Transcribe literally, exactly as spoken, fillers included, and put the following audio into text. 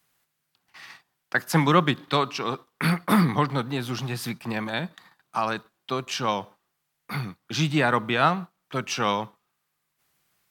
Tak chcem urobiť to, čo možno dnes už nezvykneme, ale to, čo Židia robia, to, čo